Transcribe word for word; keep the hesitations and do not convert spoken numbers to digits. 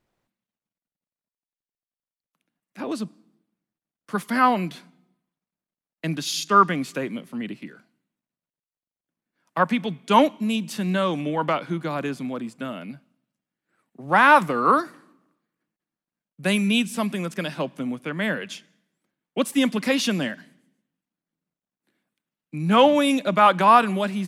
That was a profound and disturbing statement for me to hear. Our people don't need to know more about who God is and what he's done. Rather, they need something that's going to help them with their marriage. What's the implication there? Knowing about God and what he's